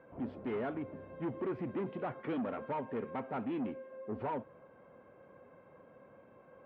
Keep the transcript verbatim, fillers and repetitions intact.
P P L, e o presidente da Câmara, Walter Batalini. O Walter